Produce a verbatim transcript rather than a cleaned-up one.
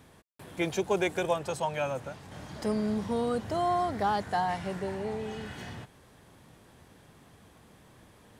किंचुक को देखकर कौन सा सॉन्ग याद आता है? तुम हो तो गाता है दिल।